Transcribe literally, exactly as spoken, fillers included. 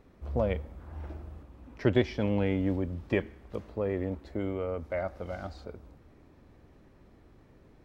plate. Traditionally, you would dip the plate into a bath of acid.